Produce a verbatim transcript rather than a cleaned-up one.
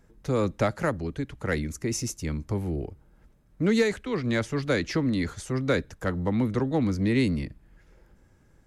то так работает украинская система ПВО. Ну, я их тоже не осуждаю. Чем мне их осуждать-то? Как бы мы в другом измерении.